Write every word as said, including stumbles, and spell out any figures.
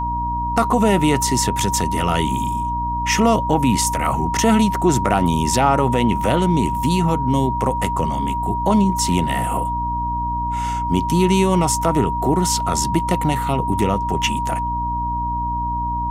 Takové věci se přece dělají. Šlo o výstrahu, přehlídku zbraní, zároveň velmi výhodnou pro ekonomiku, o nic jiného. Mitilio nastavil kurz a zbytek nechal udělat počítač.